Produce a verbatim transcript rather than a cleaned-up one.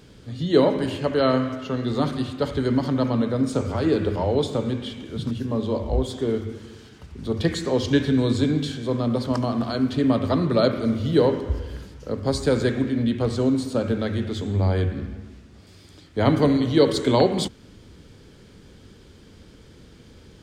Hiob, ich habe ja schon gesagt, ich dachte, wir machen da mal eine ganze Reihe draus, damit es nicht immer so ausge, so Textausschnitte nur sind, sondern dass man mal an einem Thema dranbleibt. Und Hiob äh, passt ja sehr gut in die Passionszeit, denn da geht es um Leiden. Wir haben von Hiobs Glaubens